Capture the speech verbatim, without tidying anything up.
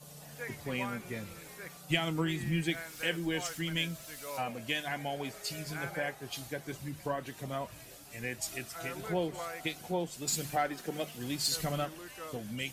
Playing again. Deanna Marie's music everywhere streaming. Um, again, I'm always teasing the fact that she's got this new project come out, and it's it's getting close, getting close. Listening parties coming up, releases coming up. So make